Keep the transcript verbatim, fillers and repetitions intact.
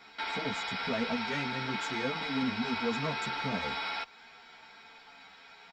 Forced to play a game in which the only winning move was not to play.